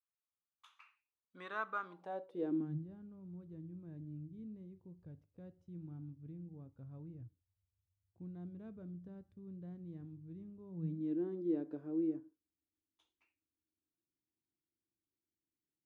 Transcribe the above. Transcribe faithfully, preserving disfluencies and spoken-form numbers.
Miraba mitatu ya manjano, moja nyuma ya nyingine, iko katikati mwa mviringo wa kahawia. Kuna miraba mitatu ndani ya mviringo wenye rangi ya kahawia.